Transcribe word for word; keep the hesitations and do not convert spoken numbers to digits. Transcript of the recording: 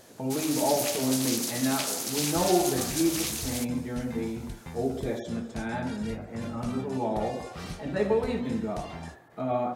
believe also in me. And now we know that Jesus came during the Old Testament time and, the, and under the law, and they believed in God. Uh,